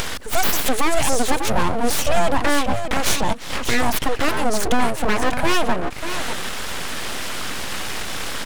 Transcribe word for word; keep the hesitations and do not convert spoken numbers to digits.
This very individual was shared by Ashley and his companions doing for Michael Craven.